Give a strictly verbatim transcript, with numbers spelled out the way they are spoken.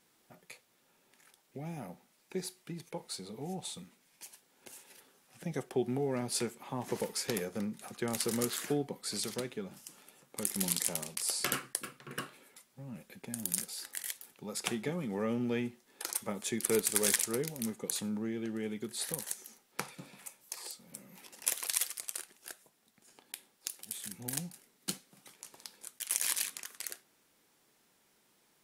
Wow, this these boxes are awesome. I think I've pulled more out of half a box here than I do out of most full boxes of regular Pokemon cards. Right, again, let's, but let's keep going. We're only about two thirds of the way through and we've got some really, really good stuff. So, let's pull some more.